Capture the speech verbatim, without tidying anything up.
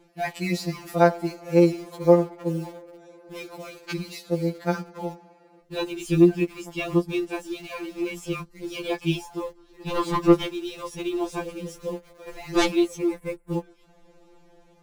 ya que es infatti è il corpo del cual Cristo de campo. La división entre cristianos mientras hiere a la iglesia, hiere a Cristo, y nosotros divididos herimos a Cristo. La iglesia en efecto